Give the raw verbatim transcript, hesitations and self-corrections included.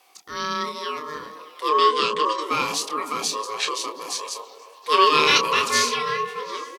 Uh, give me, yeah, give me the vest, or vest, she said this. Give me that, that's...